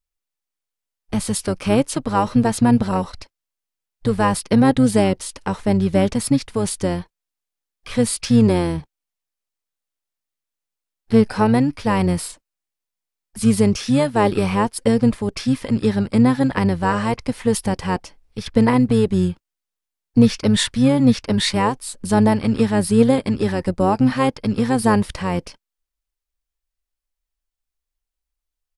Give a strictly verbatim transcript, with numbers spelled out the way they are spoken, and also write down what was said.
Es ist okay zu brauchen, was man braucht. Du warst immer du selbst, auch wenn die Welt es nicht wusste. Christine. Willkommen, Kleines. Sie sind hier, weil Ihr Herz irgendwo tief in Ihrem Inneren eine Wahrheit geflüstert hat. Ich bin ein Baby. Nicht im Spiel, nicht im Scherz, sondern in Ihrer Seele, in Ihrer Geborgenheit, in Ihrer Sanftheit.